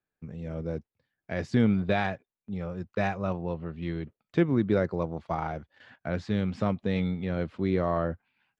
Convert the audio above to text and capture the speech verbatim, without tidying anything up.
you know, that I assume that, you know, at that level of review would typically be like a level five. I assume something, you know, if we are